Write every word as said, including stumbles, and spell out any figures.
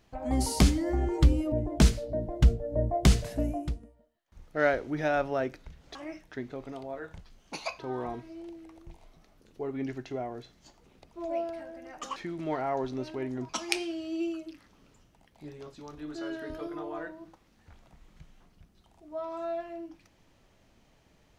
Alright, we have like drink coconut water till we're on. What are we gonna do for two hours? Drink coconut water. Two more hours in this waiting room. Anything else you want to do besides drink coconut water? One.